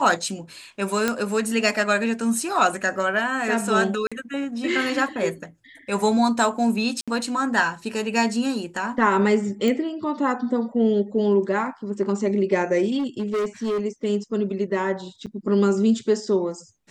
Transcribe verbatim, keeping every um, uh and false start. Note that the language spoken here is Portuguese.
ótimo. Eu vou, eu vou desligar que agora que eu já tô ansiosa, que agora eu Tá sou a bom. doida de, de planejar a festa. Eu vou montar o convite e vou te mandar. Fica ligadinha aí, tá? Tá, mas entre em contato então com, com o lugar que você consegue ligar daí e ver se eles têm disponibilidade, tipo, para umas vinte pessoas.